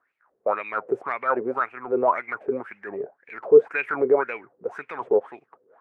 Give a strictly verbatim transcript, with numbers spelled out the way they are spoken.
ولما بتسمع بقى ريفيوز عن فيلم ده ان هو اجمد فيلم في الدنيا، بتخش تلاقي الفيلم جامد قوي بس انت مش مبسوط.